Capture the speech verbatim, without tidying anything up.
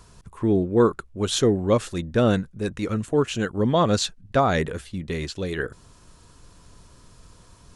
The cruel work was so roughly done that the unfortunate Romanus died a few days later.